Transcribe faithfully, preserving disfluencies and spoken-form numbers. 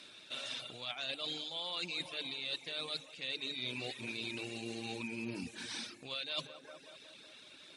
وعلى الله فليتوكل المؤمنون.